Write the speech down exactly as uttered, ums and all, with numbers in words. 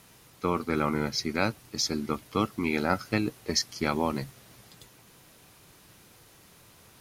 El rector de la universidad es el doctor Miguel Ángel Schiavone.